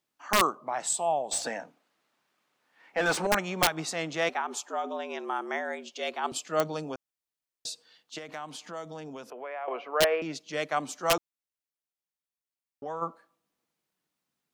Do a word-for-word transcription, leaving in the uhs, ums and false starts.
hurt by Saul's sin. And this morning you might be saying, Jake, I'm struggling in my marriage. Jake, I'm struggling with this. Jake, I'm struggling with the way I was raised. Jake, I'm struggling with work.